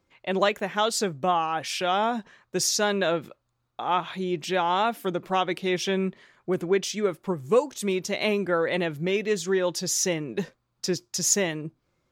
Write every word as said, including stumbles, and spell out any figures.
And like the house of Baasha, the son of Ahijah, for the provocation with which you have provoked me to anger and have made Israel to sin. To, to sin.